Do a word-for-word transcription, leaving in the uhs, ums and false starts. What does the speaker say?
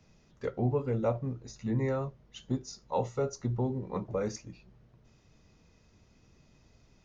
Der obere Lappen ist linear, spitz, aufwärts gebogen und weißlich.